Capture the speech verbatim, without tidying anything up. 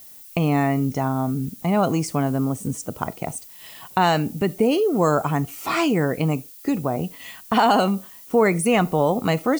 And um, I know at least one of them listens to the podcast. Um, but they were on fire in a good way. Um, for example, my first